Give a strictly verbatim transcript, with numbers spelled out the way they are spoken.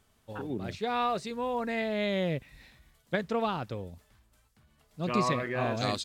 Oh, ciao Simone, ben trovato. Non ciao, ti sei... ragazzi. Oh,